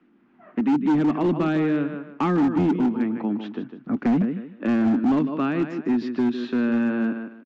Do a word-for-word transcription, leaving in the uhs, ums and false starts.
Die, die hebben allebei uh, R en B overeenkomsten. Oké. Okay. Um, Love Bite is dus uh,